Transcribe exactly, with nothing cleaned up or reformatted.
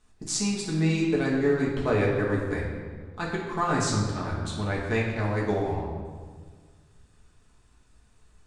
It seems to me that I nearly play at everything. I could cry sometimes when I think how I go on.